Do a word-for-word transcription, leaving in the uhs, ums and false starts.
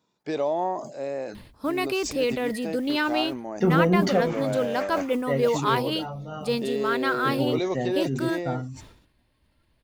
però eh, हुन lo खे si theatre ji addiritto in più दुनिया में calmo e नाटक रत्न quello जो è, लक़ब ॾिनो è वियो आहे, chiuso. जंहिं जी माना E आहे volevo हिकु chiederti